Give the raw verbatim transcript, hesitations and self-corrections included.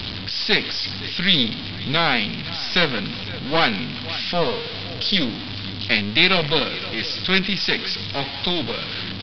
six, three, nine, seven, one, four, Q, and date of birth is twenty-sixth October